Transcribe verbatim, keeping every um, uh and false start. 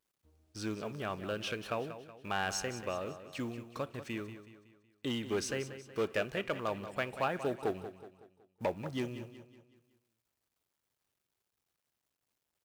Dương ống nhòm lên sân khấu mà xem vở Chuông Corneville. Y vừa xem vừa cảm thấy trong lòng khoan khoái vô cùng. Bỗng dưng